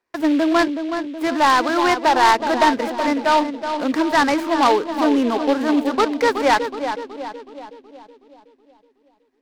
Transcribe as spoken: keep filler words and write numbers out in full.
जोंदोंमोन जेब्ला बै वेटारा गोदान रेस्टुरेन्टाव ओंखाम जानाय समाव जोंनि न'खरजों जोबोद गाज्रि